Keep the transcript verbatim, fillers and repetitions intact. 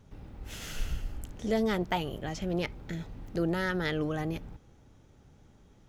เรื่องงานแต่งอีกแล้วใช่ไหมเนี่ยอ่ะดูหน้ามารู้แล้วเนี่ย